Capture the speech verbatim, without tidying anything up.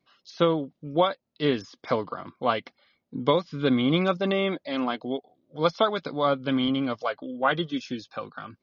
So what is pilgrim? Like, both the meaning of the name and, like, w- let's start with the, uh, the meaning of, like, why did you choose pilgrim?